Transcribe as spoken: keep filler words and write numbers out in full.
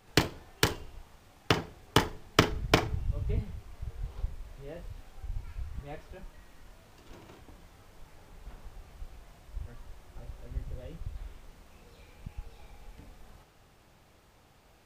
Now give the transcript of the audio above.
Okay. Yes. Next. I will try.